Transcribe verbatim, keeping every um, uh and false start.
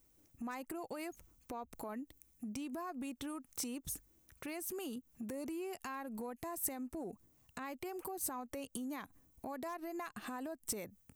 Microwave popcorn, ᱰᱤᱵᱷᱟ beetroot chips, ᱴᱨᱮᱥᱮᱢᱤ ᱫᱟᱹᱨᱭᱟᱹ ᱟᱨ ᱜᱚᱴᱟ ᱥᱮᱢᱯᱩ item ᱠᱚ ᱥᱟᱣᱛᱮ ᱤᱧᱟᱜ ᱚᱰᱟᱨ ᱨᱮᱱᱟᱜ ᱦᱟᱞᱚᱛ ᱪᱮᱫ ᱾